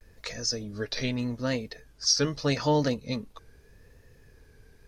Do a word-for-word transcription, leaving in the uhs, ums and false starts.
It has a retaining blade, simply holding ink.